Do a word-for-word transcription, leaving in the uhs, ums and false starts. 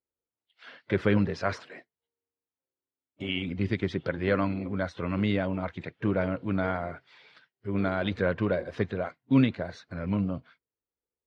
que fue un desastre. Y dice que se perdieron una astronomía, una arquitectura, una, una literatura, etcétera, únicas en el mundo.